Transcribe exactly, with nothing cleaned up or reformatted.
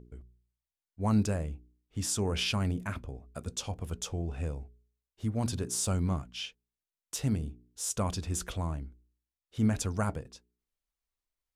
One day, he saw a shiny apple at the top of a tall hill. He wanted it so much. Timmy started his climb. He met a rabbit.